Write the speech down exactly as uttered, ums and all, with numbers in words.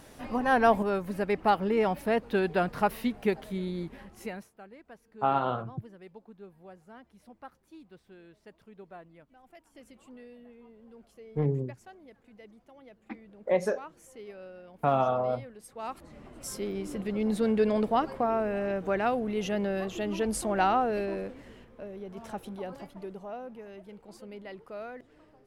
Voilà, alors euh, vous avez parlé en fait euh, d'un trafic qui s'est installé parce que Ah, apparemment vous avez beaucoup de voisins qui sont partis de ce- cette rue d'Aubagne. Bah, en fait, c'est c'est une donc c'est- il n'y a plus hmm. personne, il n'y a plus d'habitants, il n'y a plus donc le Et ça- soir, c'est euh, en fin de ah, journée, le soir, c'est c'est devenu une zone de non-droit quoi, euh, voilà où les jeunes euh, jeunes jeunes sont là, euh, euh, il y a des trafics, il y a un trafic de drogue, euh, ils viennent consommer de l'alcool.